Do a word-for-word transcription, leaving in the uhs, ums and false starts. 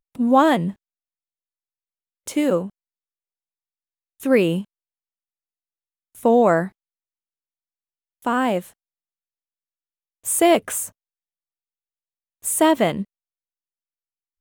one, two, three, four, five, six, seven,